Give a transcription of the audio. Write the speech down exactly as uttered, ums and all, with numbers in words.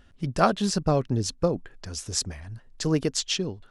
He dodges about in his boat, does this man, till he gets chilled.